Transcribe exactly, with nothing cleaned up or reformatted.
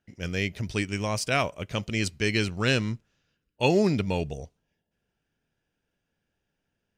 and they completely lost out. A company as big as R I M owned mobile.